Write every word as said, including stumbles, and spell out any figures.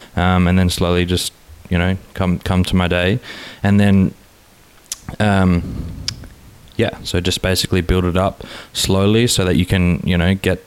um, and then slowly just, you know, come come to my day. And then, um, yeah, so just basically build it up slowly so that you can, you know, get